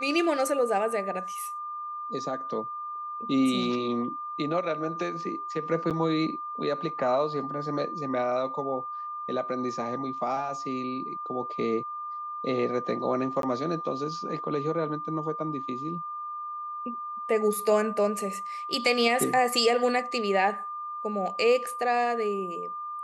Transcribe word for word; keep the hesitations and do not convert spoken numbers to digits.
Mínimo no se los dabas de gratis. Exacto. Y, sí. y no, realmente sí, siempre fui muy, muy aplicado, siempre se me, se me ha dado como el aprendizaje muy fácil, como que eh, retengo buena información, entonces el colegio realmente no fue tan difícil. ¿Te gustó entonces? ¿Y tenías sí. así alguna actividad como extra de